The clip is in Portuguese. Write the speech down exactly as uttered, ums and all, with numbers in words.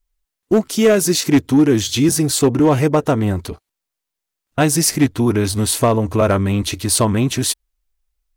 O que as Escrituras dizem sobre o arrebatamento? As Escrituras nos falam claramente que somente os